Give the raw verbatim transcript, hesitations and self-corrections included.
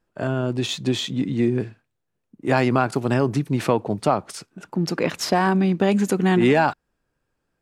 Uh, dus dus je, je, ja, je maakt op een heel diep niveau contact. Het komt ook echt samen, je brengt het ook naar... Ja.